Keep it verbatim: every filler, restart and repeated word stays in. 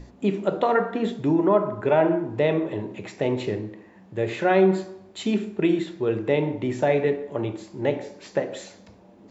If authorities do not grant them an extension, the shrine's chief priest will then decide on its next steps.